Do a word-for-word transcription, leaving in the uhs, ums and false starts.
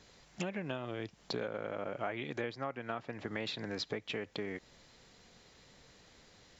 I don't know. It uh, I, there's not enough information in this picture to